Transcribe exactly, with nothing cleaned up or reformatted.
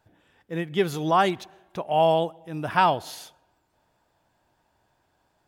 and it gives light to all in the house.